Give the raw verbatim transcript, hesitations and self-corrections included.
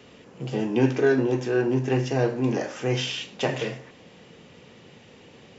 okay neutral neutral neutral child mean like fresh child